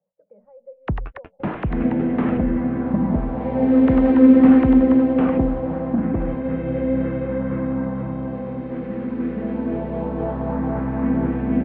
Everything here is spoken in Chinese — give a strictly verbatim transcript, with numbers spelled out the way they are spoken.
就给他一个